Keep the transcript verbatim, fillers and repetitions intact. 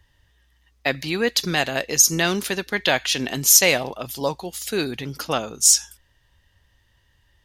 Abuit Metta is known for the production and sale of local food and clothes.